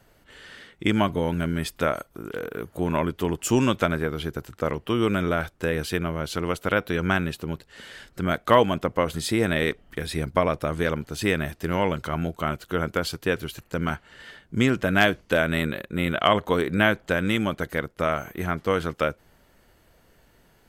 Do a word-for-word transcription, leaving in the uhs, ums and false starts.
imago-ongelmista, kun oli tullut sunnuntaina tieto siitä, että Taru Tujunen lähtee, ja siinä vaiheessa oli vasta Räty ja Männistö, mutta tämä Kauman tapaus, niin siihen ei, ja siihen palataan vielä, mutta siihen ei ehtinyt ollenkaan mukaan, että kyllähän tässä tietysti tämä miltä näyttää, niin, niin alkoi näyttää niin monta kertaa ihan toiselta, että